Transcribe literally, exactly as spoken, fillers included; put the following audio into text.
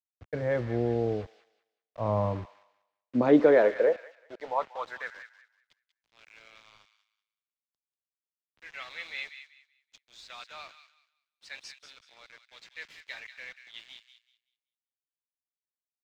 है वो अ, भाई का कैरेक्टर है, जो कि बहुत पॉजिटिव है। और ड्रामे में जो ज़्यादा सेंसिबल और पॉजिटिव कैरेक्टर है यही